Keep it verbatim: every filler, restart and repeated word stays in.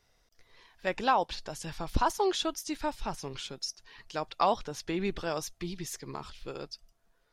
Wer glaubt, dass der Verfassungsschutz die Verfassung schützt, glaubt auch, dass Babybrei aus Babys gemacht wird.